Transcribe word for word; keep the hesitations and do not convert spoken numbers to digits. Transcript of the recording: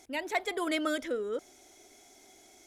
งั้นฉันจะดูในมือถือ